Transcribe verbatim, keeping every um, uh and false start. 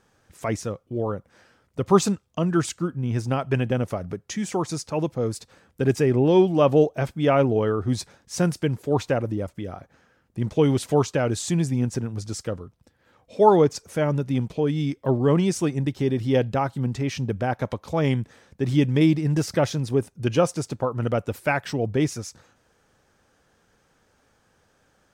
FISA warrant. The person under scrutiny has not been identified, but two sources tell the Post that it's a low-level F B I lawyer who's since been forced out of the F B I. The employee was forced out as soon as the incident was discovered. Horowitz found that the employee erroneously indicated he had documentation to back up a claim that he had made in discussions with the Justice Department about the factual basis